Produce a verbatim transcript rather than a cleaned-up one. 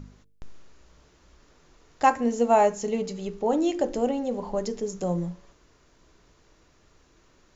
Как называются люди в Японии, которые не выходят из дома?